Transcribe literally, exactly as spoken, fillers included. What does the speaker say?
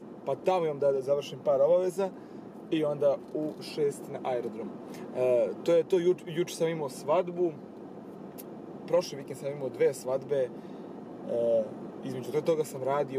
pa tamo imam da, da završim par obaveza i onda u šest na aerodrom. E, to je to, juč, juče sam imao svadbu, prošli vikend sam imao dve svadbe, e, između toga sam radio